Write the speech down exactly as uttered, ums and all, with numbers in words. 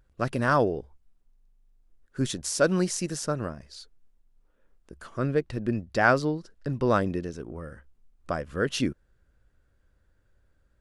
like an owl who should suddenly see the sunrise. The convict had been dazzled and blinded, as it were, by virtue.